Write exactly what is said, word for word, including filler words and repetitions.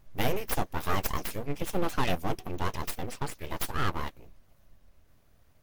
Bailey zog bereits als Jugendliche nach Hollywood, um dort als Filmschauspieler zu arbeiten.